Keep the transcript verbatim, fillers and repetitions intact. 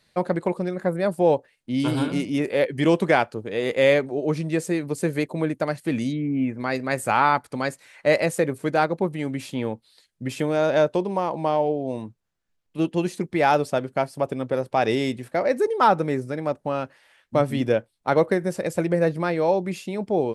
Então, acabei colocando ele na casa da minha avó. E, Aham. e- e, é, virou outro gato. É, é, hoje em dia você, você vê como ele tá mais feliz, mais, mais apto, mais. É, é sério, foi dar água pro vinho o bichinho. O bichinho era, era todo mal, mal todo, todo estrupiado, sabe? Ficava se batendo pelas paredes, ficava. É desanimado mesmo, desanimado com a, com a Uhum. vida. Agora, quando ele tem essa, essa liberdade maior, o bichinho, pô.